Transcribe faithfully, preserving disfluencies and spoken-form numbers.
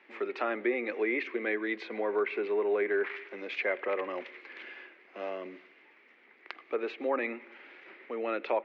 For the time being, at least. We may read some more verses a little later in this chapter. I don't know. Um, but this morning, we want to talk